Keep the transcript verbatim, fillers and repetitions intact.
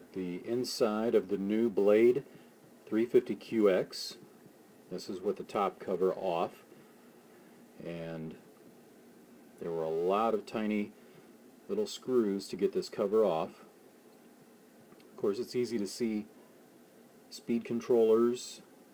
The inside of the new Blade three fifty Q X. This is with the top cover off, and there were a lot of tiny little screws to get this cover off. Of course, it's easy to see speed controllers